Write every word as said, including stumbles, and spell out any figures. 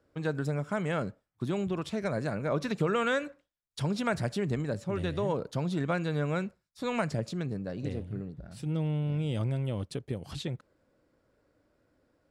자들 생각하면 그 정도로 차이가 나지 않을까. 어쨌든 결론은 정시만 잘 치면 됩니다. 서울대도 네. 정시 일반 전형은 수능만 잘 치면 된다. 이게 네. 제 결론이다. 수능이 영향력 어차피 훨씬